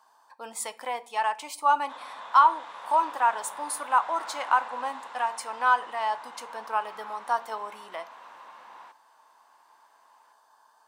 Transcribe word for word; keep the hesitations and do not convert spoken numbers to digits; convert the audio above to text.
în secret, iar acești oameni au contrarăspunsuri la orice argument rațional le-ai aduce pentru a le demonta teoriile.